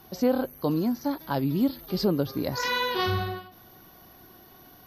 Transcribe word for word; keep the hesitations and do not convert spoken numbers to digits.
Asier comienza a vivir, que son dos días.